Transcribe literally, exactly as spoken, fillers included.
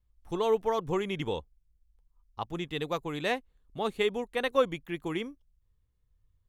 ফুলৰ ওপৰত ভৰি নিদিব! আপুনি তেনেকুৱা কৰিলে মই সেইবোৰ কেনেকৈ বিক্ৰী কৰিম?